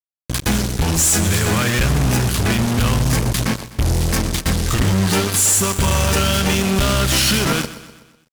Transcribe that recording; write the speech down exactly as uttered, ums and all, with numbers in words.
Сливая времен, кружится парами над широкой